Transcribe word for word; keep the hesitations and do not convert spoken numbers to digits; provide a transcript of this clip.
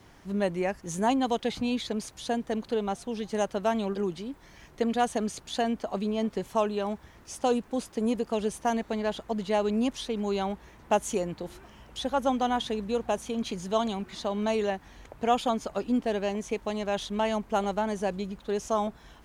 w mediach z najnowocześniejszym sprzętem, który ma służyć ratowaniu ludzi. Tymczasem sprzęt owinięty folią stoi pusty, niewykorzystany, ponieważ oddziały nie przyjmują pacjentów. Przychodzą do naszych biur pacjenci, dzwonią, piszą maile, prosząc o interwencję, ponieważ mają planowane zabiegi, które są